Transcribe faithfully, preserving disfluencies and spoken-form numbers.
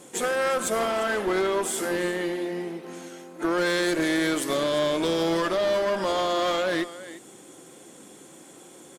As I will sing, great is the Lord our might.